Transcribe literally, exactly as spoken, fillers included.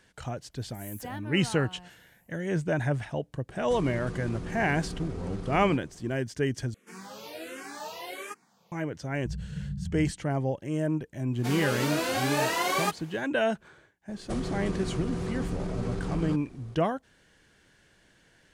cuts to science Samurai. and research, areas that have helped propel America in the past to world dominance. The United States has climate science, space travel, and engineering. And Trump's agenda has some scientists really fearful of a coming dark